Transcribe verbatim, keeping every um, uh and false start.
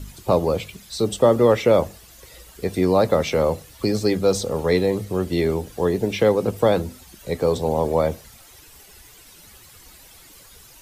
published, subscribe to our show. If you like our show, please leave us a rating, review, or even share with a friend. It goes a long way.